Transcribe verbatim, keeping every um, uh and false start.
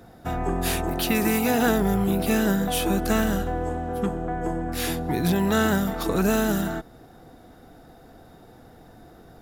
یکی دیگه همه میگن شدم، میدونم خودم